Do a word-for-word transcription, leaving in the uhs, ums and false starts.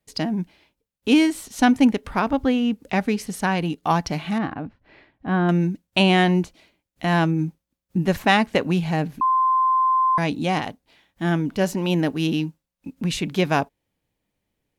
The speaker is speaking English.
system is something that probably every society ought to have. Um, and um, the fact that we have right yet um, doesn't mean that we we should give up